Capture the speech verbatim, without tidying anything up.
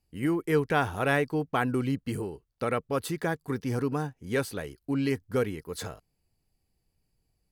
यो एउटा हराएको पाण्डुलिपि हो तर पछिका कृतिहरूमा यसलाई उल्लेख गरिएको छ।